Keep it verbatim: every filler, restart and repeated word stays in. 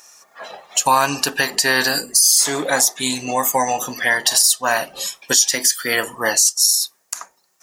Chuan depicted suit as being more formal compared to sweat, which takes creative risks.